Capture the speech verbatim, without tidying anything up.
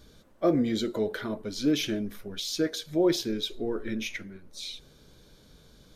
A musical composition for six voices or instruments.